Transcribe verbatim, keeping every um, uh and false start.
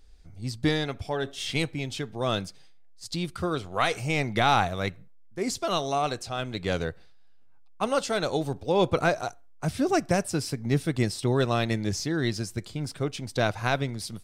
He's been a part of championship runs. Steve Kerr's right-hand guy. Like, they spent a lot of time together. I'm not trying to overblow it, but I, I, I feel like that's a significant storyline in this series is the Kings coaching staff having some